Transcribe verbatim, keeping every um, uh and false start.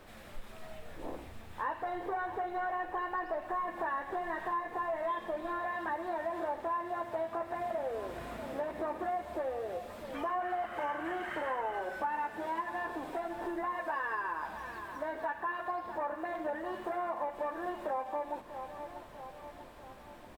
Atención, señoras amas de casa, aquí en la casa de la señora María del Rosario Peco Pérez les ofrece mole por litro para que haga sus enchiladas. Le sacamos por medio litro o por litro como